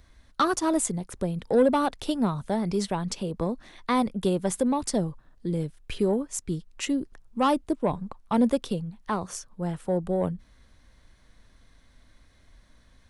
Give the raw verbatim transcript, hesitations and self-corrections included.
Aunt Allison explained all about King Arthur and his round table and gave us the motto, live pure, speak truth, right the wrong, honour the king, else wherefore born.